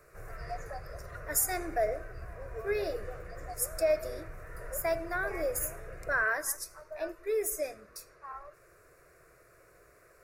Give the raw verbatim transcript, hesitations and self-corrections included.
Assemble, pray, study, Sagnages, past and present.